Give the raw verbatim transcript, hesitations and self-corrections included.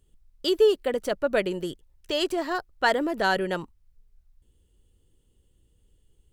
ఇది ఇక్కడ చెప్పబడింది తేజః పరమ దారుణం.